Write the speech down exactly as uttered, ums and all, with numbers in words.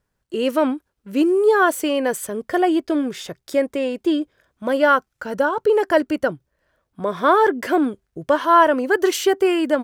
एवं विन्यासेन सङ्कलयितुं शक्यन्ते इति मया कदापि न कल्पितम्। महार्घम् उपहारमिव दृश्यते इदम्!